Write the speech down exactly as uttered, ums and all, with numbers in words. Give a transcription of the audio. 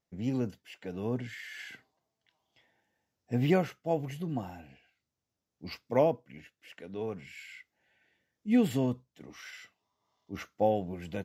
vila de pescadores, havia os pobres do mar, os próprios pescadores, e os outros, os povos da